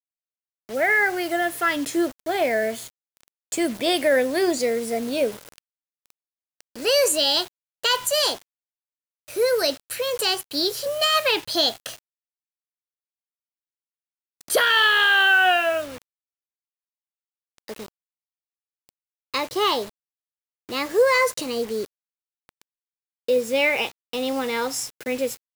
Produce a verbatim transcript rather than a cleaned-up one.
Where are we gonna find two players, two bigger losers than you? Loser? That's it. Who would Princess Peach never pick? Okay. Okay. Now who else can I beat? Is there a anyone else Princess